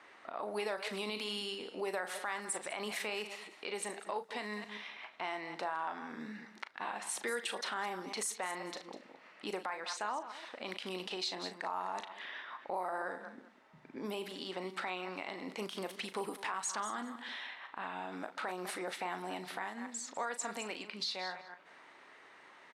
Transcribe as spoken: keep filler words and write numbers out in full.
uh, with our community, with our friends of any faith. It is an open and um, uh, spiritual time to spend either by yourself in communication with God, or maybe even praying and thinking of people who've passed on, um, praying for your family and friends, or it's something that you can share.